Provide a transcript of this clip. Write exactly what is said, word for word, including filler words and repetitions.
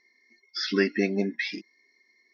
sleeping in peace.